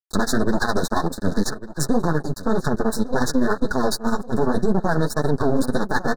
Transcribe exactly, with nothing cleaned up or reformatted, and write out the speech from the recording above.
to make sure that we don't have those problems in the future. Because being part of each of the controversy last year because of overriding requirements that impose within a fact that